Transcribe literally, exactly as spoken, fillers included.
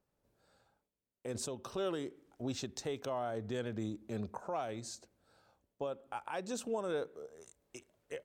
And so clearly we should take our identity in Christ. But I just wanted to,